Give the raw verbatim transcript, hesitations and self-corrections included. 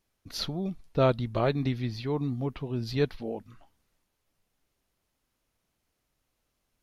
Hinzu, da die beiden Divisionen motorisiert wurden.